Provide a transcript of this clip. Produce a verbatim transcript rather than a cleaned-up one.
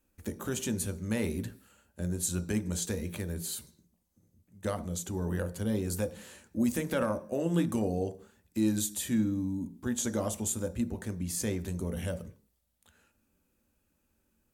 that Christians have made, and this is a big mistake, and it's gotten us to where we are today, is that we think that our only goal is to preach the gospel so that people can be saved and go to heaven.